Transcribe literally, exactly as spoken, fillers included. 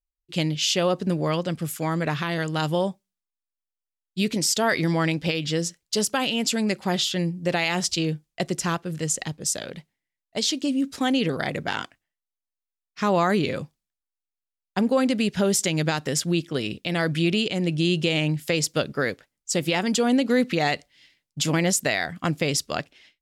can show up in the world and perform at a higher level, you can start your morning pages just by answering the question that I asked you at the top of this episode. That should give you plenty to write about. How are you? I'm going to be posting about this weekly in our Beauty and the Ghee Gang Facebook group. So if you haven't joined the group yet, join us there on Facebook.